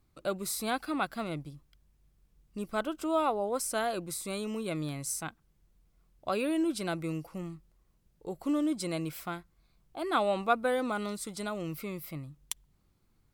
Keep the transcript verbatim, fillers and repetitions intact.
abusua kamakama bi. Nipa dodoɔ a wɔwɔ saa abusua yi mu yɛ mmiɛnsa. Ɔyere no gyina benkum, okunu no gyina nifa, ɛna wɔn babarima no nso gyina wɔn mfimfini.